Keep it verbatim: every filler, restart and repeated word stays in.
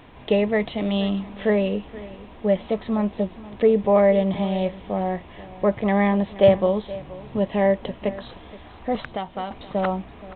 gave her to me free, with six months of free board and hay for working around the stables with her to fix her stuff up. So